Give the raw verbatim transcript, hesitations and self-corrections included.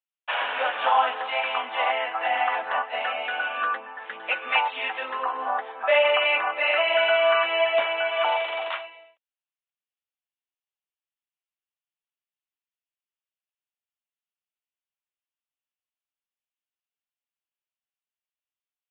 Your choice changes everything. It makes you do big things.